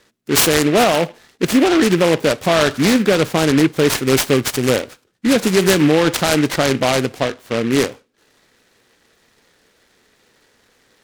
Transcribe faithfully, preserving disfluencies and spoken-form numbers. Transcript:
They're saying, well, if you want to redevelop that park, you've got to find a new place for those folks to live. You have to give them more time to try and buy the park from you.